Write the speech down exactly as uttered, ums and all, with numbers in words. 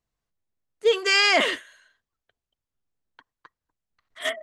จริงดิ